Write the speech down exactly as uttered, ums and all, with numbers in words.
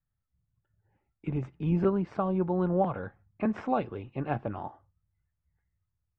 It is easily soluble in water and slightly in ethanol.